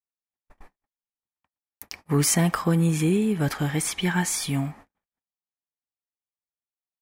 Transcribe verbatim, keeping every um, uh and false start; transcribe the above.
Vous synchronisez votre respiration.